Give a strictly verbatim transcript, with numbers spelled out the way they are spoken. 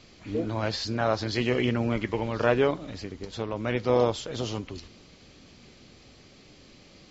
No es nada sencillo, y en un equipo como el Rayo, es decir, que esos los méritos, esos son tuyos.